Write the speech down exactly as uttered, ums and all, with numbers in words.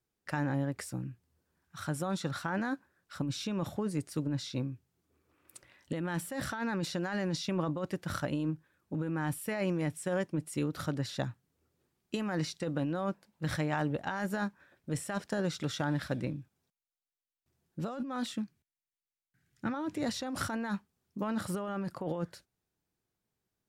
קאנה אריקסון. החזון של חנה, חמישים אחוז ייצוג נשים. למעשה חנה משנה לנשים רבות את החיים, ובמעשה היא מייצרת מציאות חדשה. אמא לשתי בנות, וחייל בעזה, וסבתא לשלושה נכדים. ועוד משהו. אמרתי, השם חנה, בואו נחזור למקורות.